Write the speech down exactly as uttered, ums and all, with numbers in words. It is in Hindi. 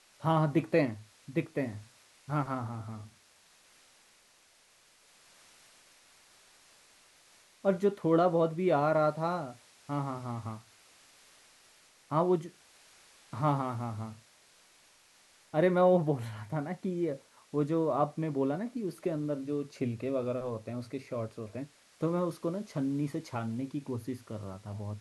हाँ हाँ, दिखते हैं, दिखते हैं। हाँ हाँ हाँ हाँ। और जो थोड़ा बहुत भी आ रहा था। हाँ हाँ हाँ हाँ। हाँ वो जो। हाँ हाँ हाँ हाँ। अरे मैं वो बोल रहा था ना कि वो जो आपने बोला ना कि उसके अंदर जो छिलके वगैरह होते हैं, उसके शॉर्ट्स होते हैं, तो मैं उसको ना छन्नी से छानने की कोशिश कर रहा था बहुत।